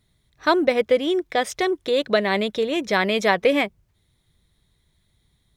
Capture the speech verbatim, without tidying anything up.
हम बेहतरीन custom cake बनाने के लिए जाने जाते हैं।